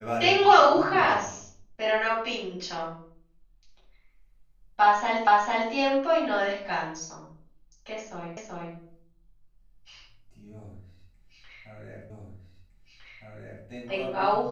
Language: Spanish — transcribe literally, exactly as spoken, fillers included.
Vale. Tengo agujas, pero no pincho. Pasa el, pasa el tiempo y no descanso. ¿Qué soy? ¿Qué soy? Dios. A ver, Dios. A ver, tengo Tengo agujas.